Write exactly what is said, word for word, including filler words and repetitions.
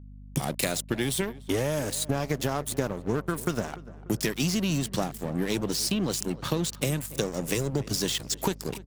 Podcast producer? Yeah, Snagajob's got a worker for that. With their easy-to-use platform, you're able to seamlessly post and fill available positions quickly